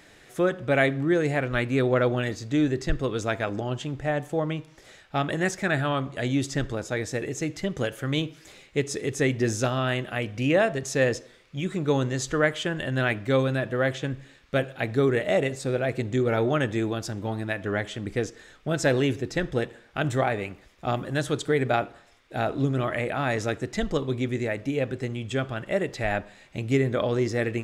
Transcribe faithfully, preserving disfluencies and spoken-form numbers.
foot, but I really had an idea what I wanted to do. The template was like a launching pad for me. Um, and that's kind of how I'm, I use templates. Like I said, it's a template. For me, it's, it's a design idea that says, you can go in this direction, and then I go in that direction, but I go to edit so that I can do what I want to do once I'm going in that direction, because once I leave the template, I'm driving. Um, and that's what's great about uh, Luminar A I is like the template will give you the idea, but then you jump on Edit tab and get into all these editing